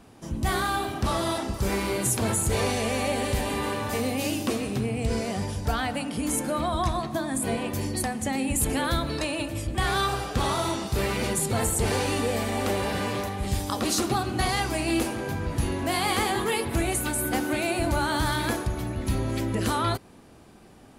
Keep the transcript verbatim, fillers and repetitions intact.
Now on Christmas Day, riding his golden sleigh, Santa is coming. Now on Christmas Day, I wish you a merry, merry Christmas, everyone. The heart